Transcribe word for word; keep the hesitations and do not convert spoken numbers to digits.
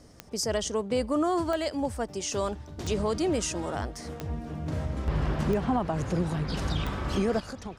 پسرش را بیگناه ولی مفتشان جهادی می شمارند. یا همه بر دروغ گفتن.